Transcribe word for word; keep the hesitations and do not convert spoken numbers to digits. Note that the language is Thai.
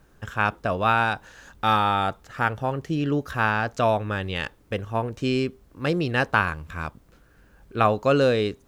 นะครับแต่ว่าทางห้องที่ลูกค้าจองมาเนี่ยเป็นห้องที่ไม่มีหน้าต่างครับเราก็เลย